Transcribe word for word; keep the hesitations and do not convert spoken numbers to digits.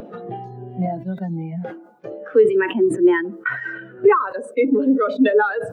Ja, sogar näher. Cool, Sie mal kennenzulernen. Ja, das geht manchmal schneller als